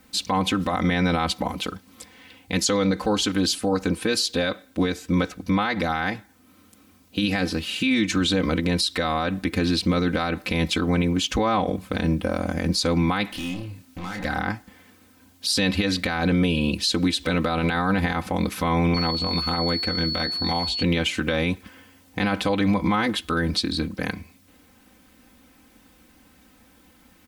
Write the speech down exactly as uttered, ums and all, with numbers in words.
sponsored by a man that I sponsor. And so in the course of his fourth and fifth step with, with my guy, he has a huge resentment against God because his mother died of cancer when he was twelve. And, uh, and so Mikey, my guy, sent his guy to me. So we spent about an hour and a half on the phone when I was on the highway coming back from Austin yesterday. And I told him what my experiences had been.